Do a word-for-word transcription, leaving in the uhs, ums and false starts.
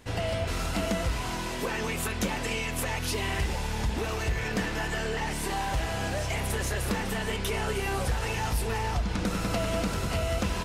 When we forget the infection, will we remember the lesson? If the suspense doesn't kill you, something else will.